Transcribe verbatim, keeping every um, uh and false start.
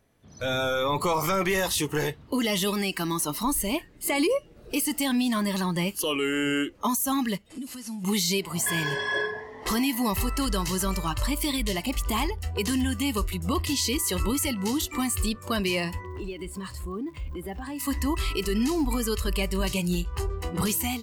Euh, encore vingt bières, s'il vous plaît. Où la journée commence en français, salut, et se termine en néerlandais. Salut. Ensemble, nous faisons bouger Bruxelles. Prenez-vous en photo dans vos endroits préférés de la capitale et downloadez vos plus beaux clichés sur bruxellesbouge point stip point b e. Il y a des smartphones, des appareils photo et de nombreux autres cadeaux à gagner. Bruxelles,